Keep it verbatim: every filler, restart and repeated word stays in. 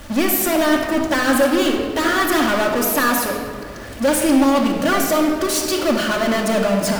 यस सलादको ताजगी ताजा हावाको सास हो जसले मभित्र सन्तुष्टिको भावना जगाउँछ।